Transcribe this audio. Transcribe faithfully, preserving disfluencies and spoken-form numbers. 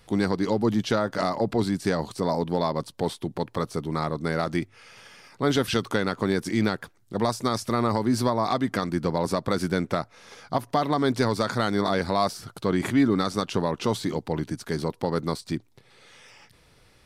ku nehody Obodičák a opozícia ho chcela odvolávať z postu podpredsedu Národnej rady. Lenže všetko je nakoniec inak. Vlastná strana ho vyzvala, aby kandidoval za prezidenta. A v parlamente ho zachránil aj Hlas, ktorý chvíľu naznačoval čosi o politickej zodpovednosti.